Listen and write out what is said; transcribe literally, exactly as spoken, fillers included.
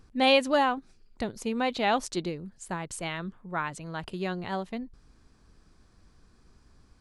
May as well. Don't see much else to do, sighed Sam, rising like a young elephant.